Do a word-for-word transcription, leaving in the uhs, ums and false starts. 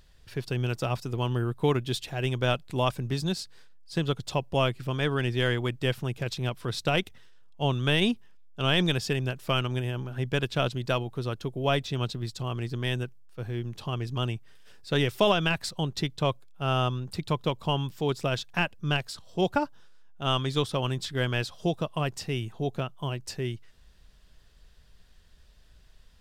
fifteen minutes after the one we recorded, just chatting about life and business. Seems like a top bloke. If I'm ever in his area, we're definitely catching up for a steak on me. And I am going to send him that phone. I'm going to. He better charge me double because I took way too much of his time, and he's a man that for whom time is money. So yeah, follow Max on TikTok, um, tiktok.com forward slash at Max Hawker. Um, he's also on Instagram as Hawker I T, Hawker I T.